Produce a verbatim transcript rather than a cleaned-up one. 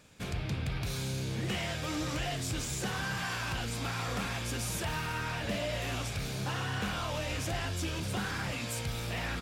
Never exercise my right to silence. I always have to fight.